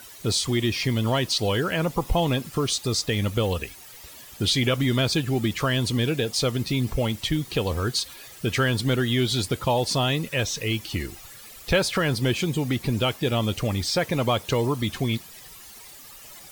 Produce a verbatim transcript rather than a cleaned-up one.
a Swedish human rights lawyer and a proponent for sustainability. The C W message will be transmitted at seventeen point two kilohertz. The transmitter uses the call sign S A Q. Test transmissions will be conducted on the twenty-second of October between